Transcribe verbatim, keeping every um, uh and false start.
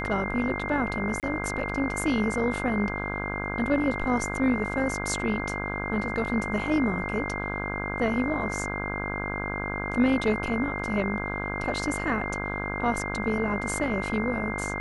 club he looked about him as though expecting to see his old friend, and when he had passed through the first street and had got into the Haymarket, there he was. The Major came up to him, touched his hat, asked to be allowed to say a few words.